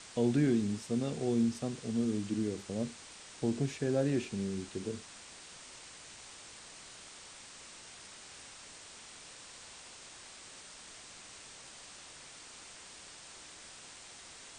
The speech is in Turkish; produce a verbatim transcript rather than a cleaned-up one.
alıyor insanı, o insan onu öldürüyor falan. Korkunç şeyler yaşanıyor ülkede.